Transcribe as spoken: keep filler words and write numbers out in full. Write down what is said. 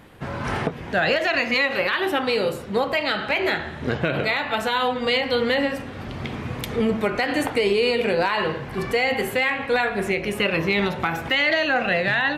Todavía se reciben regalos, amigos. No tengan pena. Que haya pasado un mes, dos meses. Lo importante es que llegue el regalo. Ustedes desean, claro que sí. Aquí se reciben los pasteles, los regalos.